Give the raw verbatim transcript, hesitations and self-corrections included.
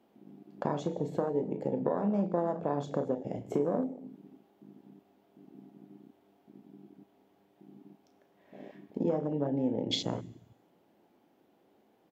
kašiku sode bikarbone i pola praška za pecivo. Jedan vanilin šećer.